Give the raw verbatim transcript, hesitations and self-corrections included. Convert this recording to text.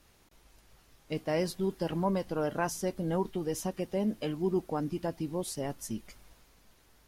Eta ez du termometro errazek neurtu dezaketen helburu kuantitatibo zehatzik.